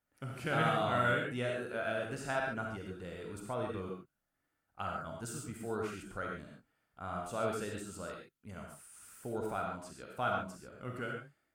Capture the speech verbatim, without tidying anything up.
Okay, um, all right. Yeah, uh, this happened not the other day. It was probably about, I don't know, this was before she was pregnant. Um, so I would say this was like, you know, four or five months ago. Five months ago. Okay.